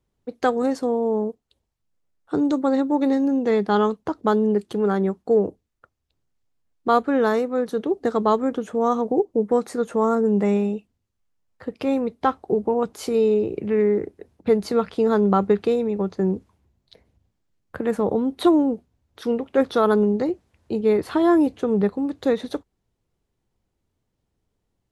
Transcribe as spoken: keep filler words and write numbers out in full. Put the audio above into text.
있다고 해서 한두 번 해보긴 했는데 나랑 딱 맞는 느낌은 아니었고, 마블 라이벌즈도 내가 마블도 좋아하고 오버워치도 좋아하는데 그 게임이 딱 오버워치를 벤치마킹한 마블 게임이거든. 그래서 엄청 중독될 줄 알았는데 이게 사양이 좀 내 컴퓨터에 최적